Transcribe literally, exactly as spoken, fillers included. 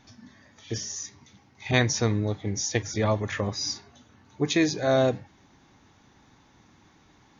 this handsome looking sexy albatross, which is uh,